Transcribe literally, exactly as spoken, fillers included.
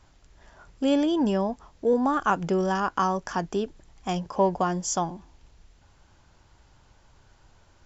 Lily Neo Umar Abdullah Al Khatib and Koh Guan Song